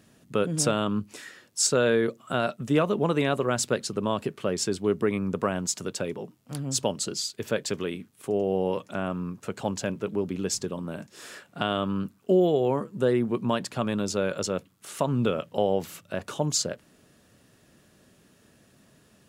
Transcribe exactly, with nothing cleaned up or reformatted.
But mm-hmm. um, so uh, the other one of the other aspects of the marketplace is we're bringing the brands to the table, mm-hmm. sponsors, effectively, for um, for content that will be listed on there. Um, or they w- might come in as a as a funder of a concept.